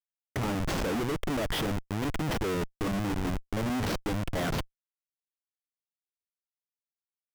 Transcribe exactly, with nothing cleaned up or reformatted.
Time cellular connection and control for moving any skin cast.